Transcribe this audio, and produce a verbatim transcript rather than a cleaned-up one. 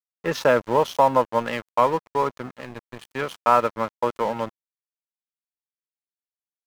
is hij voorstander van een vrouwenquotum in de bestuursraden van grote ondernemingen.